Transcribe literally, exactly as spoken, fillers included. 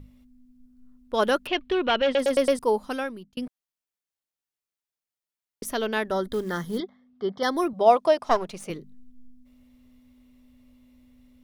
পদক্ষেপটোৰ বাবে কৌশলৰ মিটিং পৰিচালনাৰ দলটো নাহিল তেতিয়া মোৰ বৰকৈ খং উঠিছিল।